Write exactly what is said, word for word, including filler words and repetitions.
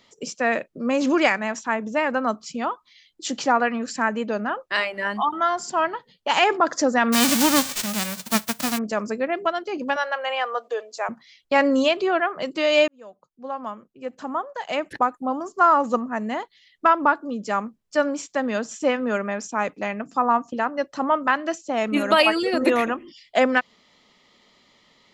işte mecbur yani ev sahibi bizi evden atıyor. Şu kiraların yükseldiği dönem. Aynen. Ondan sonra ya ev bakacağız yani mecburuz. Yani kalamayacağımıza göre. Bana diyor ki ben annemlerin yanına döneceğim. Yani niye diyorum? E, diyor ev yok. Bulamam. Ya tamam da ev bakmamız lazım hani. Ben bakmayacağım. Canım istemiyor. Sevmiyorum ev sahiplerini falan filan. Ya tamam ben de sevmiyorum. Biz bayılıyorduk. Emrah